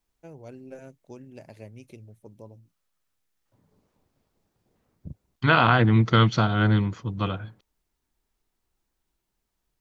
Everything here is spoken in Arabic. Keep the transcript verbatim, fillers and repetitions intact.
ولا كل اغانيك المفضله؟ لا عادي، ممكن امسح الاغاني المفضله عادي.